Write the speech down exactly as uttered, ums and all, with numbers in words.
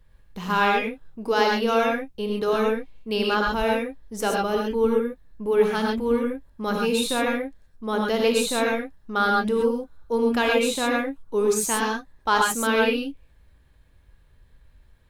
ধাৰ, গোৱালিয়ৰ, ইন্দোৰ, নেমাভৰ, জবলপুৰ, বুৰহানপুৰ, মহেশ্বৰ, মণ্ডলেশ্বৰ, মাণ্ডু, ওমকাৰেশ্বৰ, উৰ্ছা, পাচমাৰী